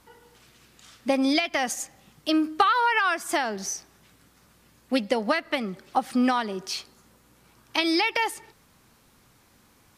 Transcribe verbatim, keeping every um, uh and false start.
then let us empower ourselves with the weapon of knowledge, and let us